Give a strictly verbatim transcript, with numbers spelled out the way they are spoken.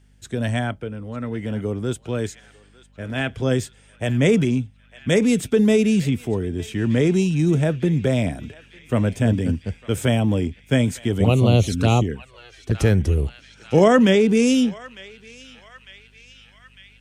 it's going to happen, and when are we going to go to this place and that place? And maybe, maybe it's been made easy for you this year. Maybe you have been banned from attending the family Thanksgiving One function last stop this year. To tend to. Or maybe...